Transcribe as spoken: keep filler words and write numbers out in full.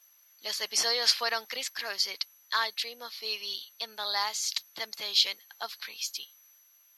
Los episodios fueron Chris Crozet, I Dream of Phoebe, and The Last Temptation of Christy.